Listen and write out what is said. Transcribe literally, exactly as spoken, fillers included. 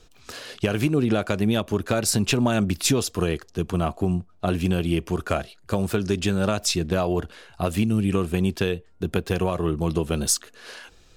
Iar Vinurile Academia Purcari sunt cel mai ambițios proiect de până acum al vinăriei Purcari, ca un fel de generație de aur a vinurilor venite de pe teroarul moldovenesc.